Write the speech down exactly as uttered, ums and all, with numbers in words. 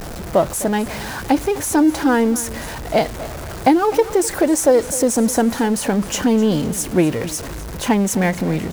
books. And I, I think sometimes, and I'll get this criticism sometimes from Chinese readers, Chinese American readers.